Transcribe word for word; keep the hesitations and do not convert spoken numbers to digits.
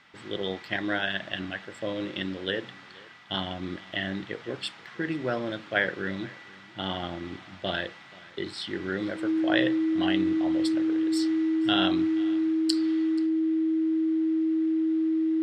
little camera and microphone in the lid, um, and it works pretty well in a quiet room. Um, but is your room ever quiet? Mine almost never is. Um,